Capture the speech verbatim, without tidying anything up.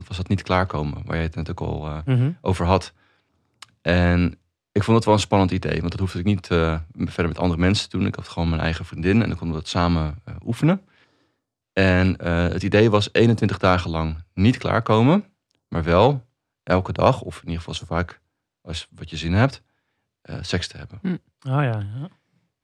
was dat niet klaarkomen, waar je het net ook al uh, mm-hmm. over had. En ik vond het wel een spannend idee, want dat hoefde ik niet uh, verder met andere mensen te doen. Ik had gewoon mijn eigen vriendin en dan konden we dat samen uh, oefenen. En uh, het idee was eenentwintig dagen lang niet klaarkomen, maar wel elke dag, of in ieder geval zo vaak als wat je zin hebt, uh, seks te hebben. Mm. Oh ja, ja.